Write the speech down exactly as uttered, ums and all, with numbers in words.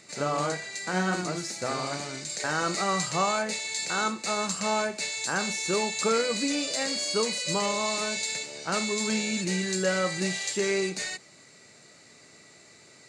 Star, I'm a star, I'm a heart, I'm a heart, I'm so curvy and so smart, I'm a really lovely shape.